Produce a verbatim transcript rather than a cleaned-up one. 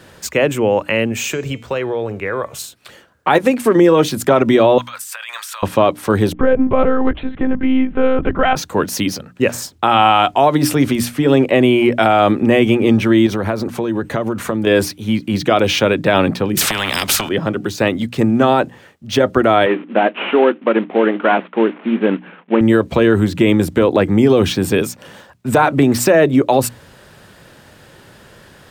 schedule, and should he play Roland Garros? I think for Milos, it's got to be all about setting himself up for his bread and butter, which is going to be the, the grass court season. Yes. Uh, obviously, if he's feeling any um, nagging injuries or hasn't fully recovered from this, he, he's got to shut it down until he's feeling absolutely one hundred percent. You cannot jeopardize that short but important grass court season when you're a player whose game is built like Milos's is. That being said, you also